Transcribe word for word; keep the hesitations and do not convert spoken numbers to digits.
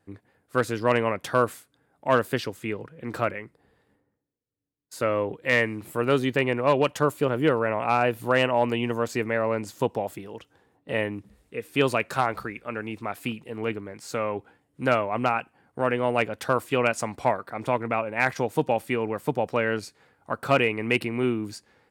versus running on a turf artificial field and cutting. So, and for those of you thinking, oh, what turf field have you ever ran on? I've ran on the University of Maryland's football field, and it feels like concrete underneath my feet and ligaments. So, no, I'm not running on like a turf field at some park. I'm talking about an actual football field where football players are cutting and making moves